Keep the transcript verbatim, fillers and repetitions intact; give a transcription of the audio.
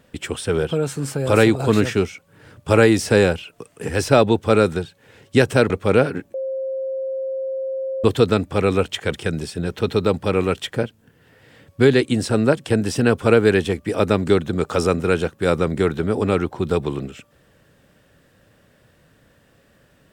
çok sever. Parasını sayar. Parayı konuşur. Akşam. Parayı sayar. Hesabı paradır. Yatar para. Lotodan paralar çıkar kendisine. Totodan paralar çıkar. Böyle insanlar kendisine para verecek bir adam gördü mü, kazandıracak bir adam gördü mü ona rükuda bulunur.